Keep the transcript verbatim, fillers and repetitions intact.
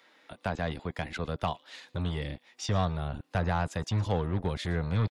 大家也会感受得到。那么也希望呢，大家在今后如果是没有